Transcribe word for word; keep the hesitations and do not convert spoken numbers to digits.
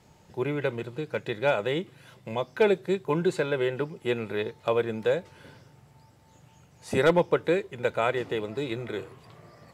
குருவிடமிருந்து கற்றீர்கள், அதை மக்களுக்கு கொண்டு செல்ல வேண்டும் என்று அவர் இந்த சிரமப்பட்டு இந்த காரியத்தை வந்து இன்று